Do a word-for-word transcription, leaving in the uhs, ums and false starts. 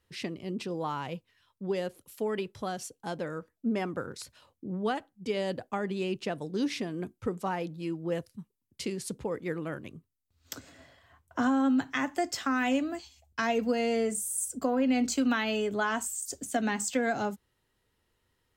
in July with forty plus other members. What did R D H Evolution provide you with to support your learning? Um, at the time, I was going into my last semester of